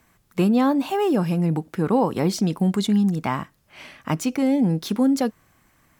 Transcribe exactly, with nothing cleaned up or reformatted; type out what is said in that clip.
내년 해외여행을 목표로 열심히 공부 중입니다. 아직은 기본적